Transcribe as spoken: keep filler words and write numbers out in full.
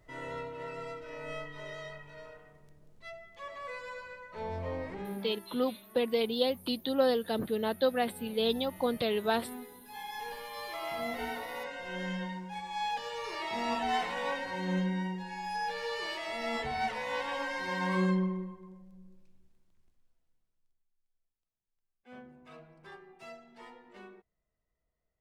El club perdería el título del campeonato brasileño contra el Vasco.